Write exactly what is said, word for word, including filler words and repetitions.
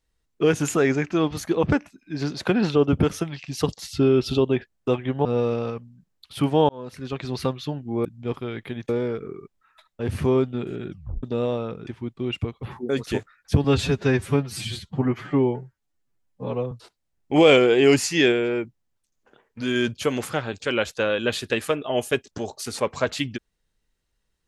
Ouais, c'est ça, exactement. Parce que, en fait, je, je connais ce genre de personnes qui sortent ce, ce genre d'arg- d'arguments. Euh, souvent, hein, c'est les gens qui ont Samsung ou euh, une meilleure euh, qualité, euh, iPhone, euh, on a euh, des photos, je sais pas quoi. Si on, Ok. si on achète iPhone, c'est juste pour le flow, hein. Voilà. Ouais, euh, et aussi, euh, de, tu vois, mon frère, tu vois, il a acheté, il a acheté iPhone, en fait, pour que ce soit pratique